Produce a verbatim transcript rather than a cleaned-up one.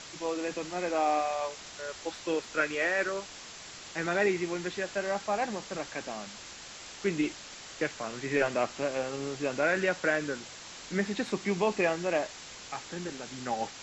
tipo deve tornare da un posto straniero e magari tipo invece di stare a Palermo stare a Catania, quindi che fa? Non ti si deve andare, a, non si deve andare lì a prenderlo. Mi è successo più volte di andare a prenderla di notte